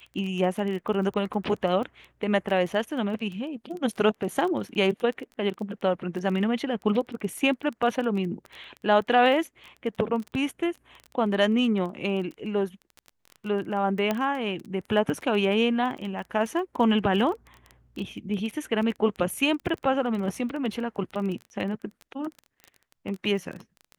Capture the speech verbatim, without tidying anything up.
y ya salir corriendo con el computador, te me atravesaste, no me fijé y tú, nos tropezamos y ahí fue que cayó el computador. Pero entonces a mí no me eche la culpa porque siempre pasa lo mismo. La otra vez que tú rompiste cuando eras niño, el- los, los- la bandeja de, de platos que había ahí en la, en la casa con el balón y si- dijiste que era mi culpa. Siempre pasa lo mismo, siempre me eche la culpa a mí, sabiendo que tú empiezas.